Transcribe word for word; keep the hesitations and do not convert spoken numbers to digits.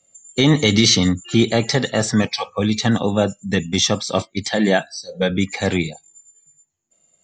In addition, he acted as Metropolitan over the bishops of Italia Suburbicaria.